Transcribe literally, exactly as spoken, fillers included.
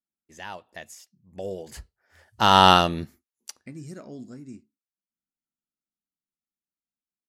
He's out. That's bold. Um, and he hit an old lady.